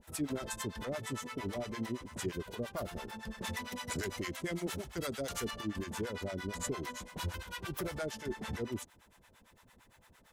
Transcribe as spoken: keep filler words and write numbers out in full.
ці на супрацу з уладамі дзеля курапатаў. Гэтыя тэмы ў перадачах увядзе Ганна Соус. У перадачы беларускай